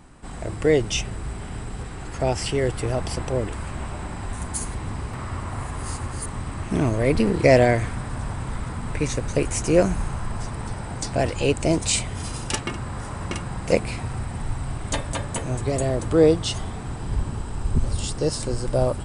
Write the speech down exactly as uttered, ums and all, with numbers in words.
a bridge across here to help support it. Alrighty, we got our piece of plate steel. It's about an eighth inch thick. And we've got our bridge, which this was about